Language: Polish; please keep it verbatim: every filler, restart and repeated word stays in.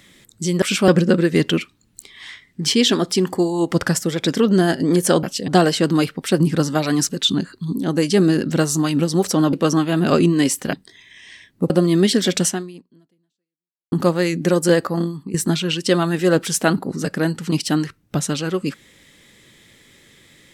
Dzień dobry, przyszła dobry, dobry wieczór. W dzisiejszym odcinku podcastu Rzeczy Trudne nieco oddalę się od moich poprzednich rozważań oswiecznych. Odejdziemy wraz z moim rozmówcą, no bo porozmawiamy o innej stronie. Bo do mnie myśl, że czasami na tej naszej drodze, jaką jest nasze życie, mamy wiele przystanków, zakrętów, niechcianych pasażerów. Ich